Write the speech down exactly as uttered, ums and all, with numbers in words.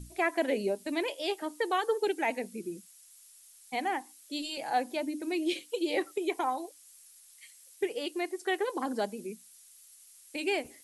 क्या कर रही हो? तो मैंने एक हफ्ते बाद उनको रिप्लाई करती थी, है ना, कि अ, कि अभी तो मैं ये ये यहाँ हूँ। फिर एक मैसेज करके मैं भाग जाती थी, ठीक है?